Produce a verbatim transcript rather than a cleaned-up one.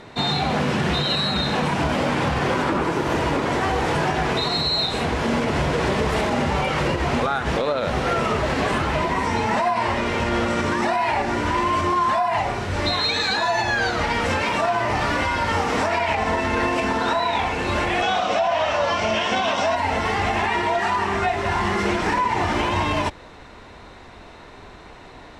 Olá. Olá.